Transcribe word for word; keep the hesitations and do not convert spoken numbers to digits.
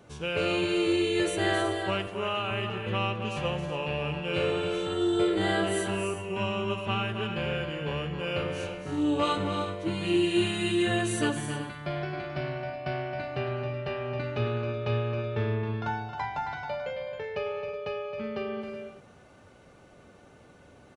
Tell yourself why try to copy someone else, more qualified than anyone else. Want to be yourself.